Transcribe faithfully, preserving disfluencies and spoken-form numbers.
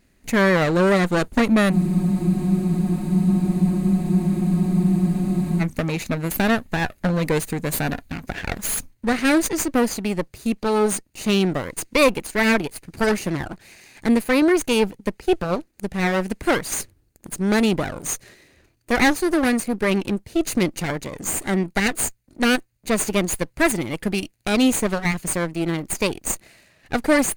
Carrier, lower level appointment. Information of the Senate, that only goes through the Senate, not the House. The House is supposed to be the people's chamber. It's big, it's rowdy, it's proportional. And the framers gave the people the power of the purse. That's money bills. They're also the ones who bring impeachment charges, and that's not just against the president. It could be any civil officer of the United States. Of course,